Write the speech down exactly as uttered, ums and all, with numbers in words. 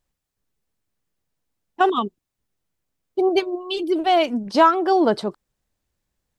Tamam. Şimdi mid ve jungle da çok